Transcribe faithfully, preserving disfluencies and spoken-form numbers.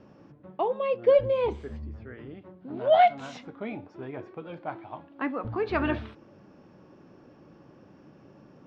Oh my goodness! fifty-three. And what? That, and that's the Queen. So there you go. So put those back up. I'm going to have a